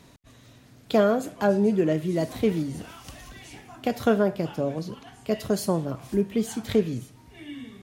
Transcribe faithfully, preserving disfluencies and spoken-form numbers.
quinze avenue de la Villa Trévise, quatre-vingt-quatorze, quatre cent vingt Le Plessis-Trévise